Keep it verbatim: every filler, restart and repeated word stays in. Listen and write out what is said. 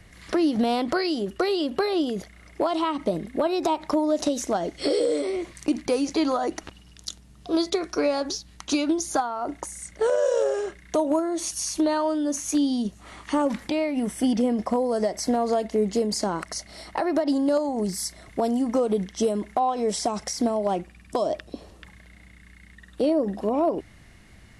Breathe, man, breathe, breathe, breathe. What happened? What did that cola taste like? It tasted like Mister Krabs' gym socks. The worst smell in the sea. How dare you feed him cola that smells like your gym socks? Everybody knows when you go to gym, all your socks smell like foot. Ew, gross.